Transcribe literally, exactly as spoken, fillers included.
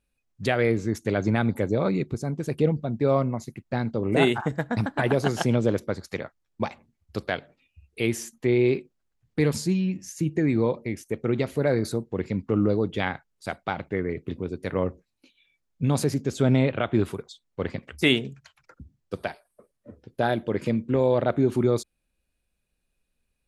Ya ves este, las dinámicas de, oye, pues antes aquí era un panteón, no sé qué tanto, bla, Sí. bla. Payasos asesinos del espacio exterior. Bueno, total. Este, pero sí, sí te digo, este, pero ya fuera de eso, por ejemplo, luego ya, o sea, parte de películas de terror, no sé si te suene Rápido y Furioso, por ejemplo. Sí. Total. Total, por ejemplo, Rápido y Furioso